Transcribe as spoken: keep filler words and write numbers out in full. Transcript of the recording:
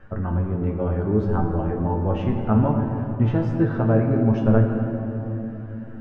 برنامه نگاه روز همراه ما باشید. اما نشست خبری مشترک